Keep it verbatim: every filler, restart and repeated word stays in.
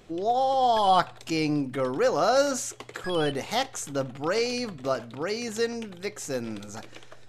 Walking gorillas could hex the brave but brazen vixens.